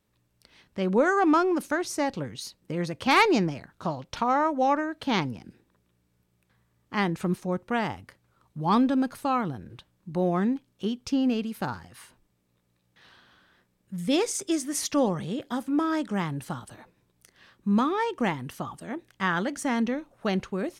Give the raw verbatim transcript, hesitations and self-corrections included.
They were among the first settlers. There's a canyon there called Tarwater Canyon. And from Fort Bragg, Wanda McFarland, born eighteen eighty-five. This is the story of my grandfather. My grandfather, Alexander Wentworth